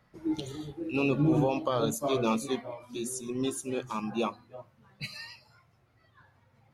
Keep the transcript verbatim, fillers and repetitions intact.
Nous ne pouvons pas rester dans ce pessimisme ambiant.